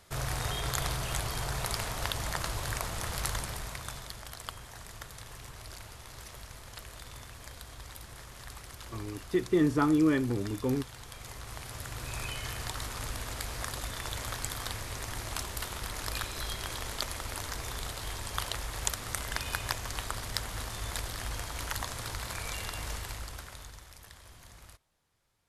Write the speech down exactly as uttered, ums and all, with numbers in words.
嗯，电电商因为我们公